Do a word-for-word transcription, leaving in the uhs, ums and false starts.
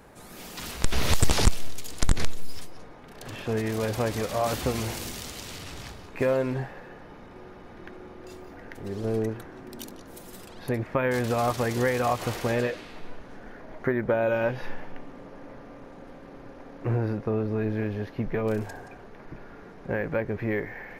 Show you my fucking awesome gun. Reload. This thing fires off like right off the planet. Pretty badass. Those lasers just keep going. Alright, back up here.